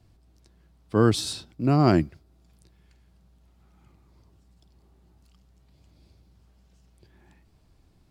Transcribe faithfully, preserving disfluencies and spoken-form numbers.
Verse nine.